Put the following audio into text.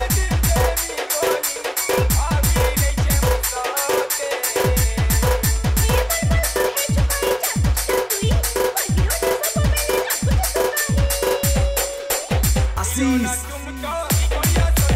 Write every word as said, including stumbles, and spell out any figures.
Aziz